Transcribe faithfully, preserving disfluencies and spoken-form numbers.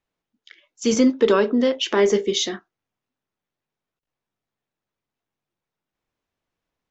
Sie sind bedeutende Speisefischer.